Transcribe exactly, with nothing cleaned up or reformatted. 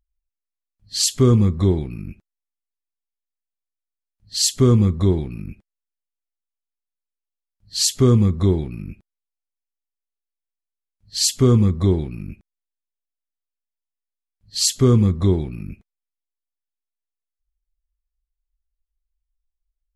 Spermagon, Spermagon, Spermagon, Spermagon, Spermagon.